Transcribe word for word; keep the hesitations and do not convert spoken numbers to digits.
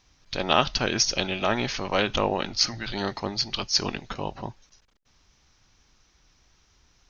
Der Nachteil ist eine lange Verweildauer in zu geringer Konzentration im Körper.